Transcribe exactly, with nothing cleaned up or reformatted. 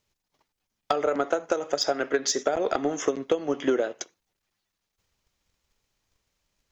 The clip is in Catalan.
El rematat de la façana principal amb un frontó motllurat.